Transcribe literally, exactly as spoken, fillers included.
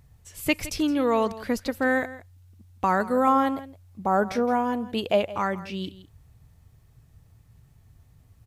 sixteen-year-old Christopher Bargeron, Bargeron, B A R G